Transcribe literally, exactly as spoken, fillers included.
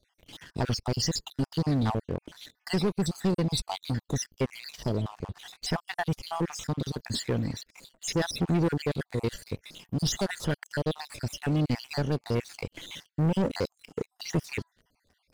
a los países que no tienen ahorro. ¿Qué es lo que sucede en España? Pues que se ha penalizado los fondos de pensiones, se ha subido el I R P F, no se ha deflactado la inflación en el I R P F, no, es decir,